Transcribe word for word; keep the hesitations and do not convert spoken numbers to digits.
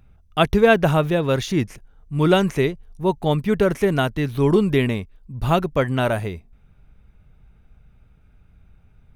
आठव्या दहाव्या वर्षीच मुलांचे व कॉम्प्युटरचे नाते जोडून देणे भाग पडणार आहे.